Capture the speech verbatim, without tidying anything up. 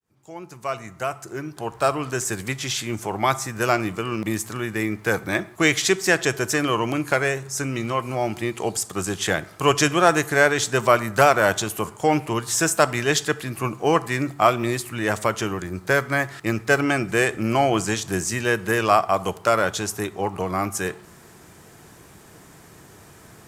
Cont validat în portalul de servicii și informații de la nivelul Ministerului de Interne, cu excepția cetățenilor români care sunt minori, nu au împlinit optsprezece ani. Procedura de creare și de validare a acestor conturi se stabilește printr-un ordin al Ministrului Afacerilor Interne în termen de nouăzeci de zile de la adoptarea acestei ordonanțe